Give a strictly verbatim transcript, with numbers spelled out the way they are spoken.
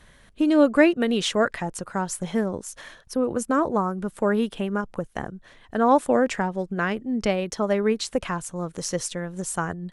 He knew a great many shortcuts across the hills, so it was not long before he came up with them, and all four traveled night and day till they reached the castle of the Sister of the Sun.